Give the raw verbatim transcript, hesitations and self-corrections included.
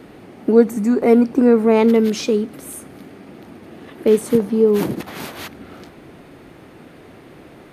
Let's do anything of random shapes. Face reveal.